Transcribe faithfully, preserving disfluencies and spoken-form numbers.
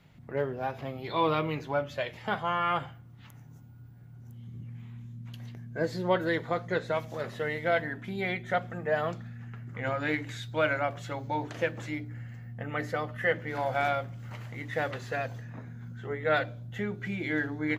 Whatever that thing is. Oh, that means website. Haha. This is what they've hooked us up with. So you got your pH up and down. You know, they split it up so both Tipsy and myself, Trippy, all have each have a set. So we got two P or we got